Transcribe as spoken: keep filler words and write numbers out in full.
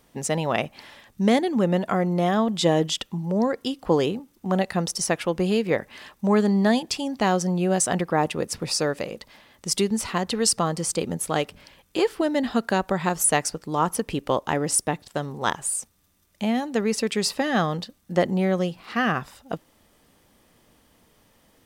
anyway, men and women are now judged more equally when it comes to sexual behavior. More than nineteen thousand U S undergraduates were surveyed. The students had to respond to statements like, "If women hook up or have sex with lots of people, I respect them less." And the researchers found that nearly half of